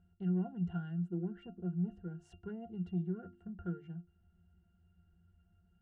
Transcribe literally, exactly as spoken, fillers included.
In Roman times, the worship of Mithra spread into Europe from Persia.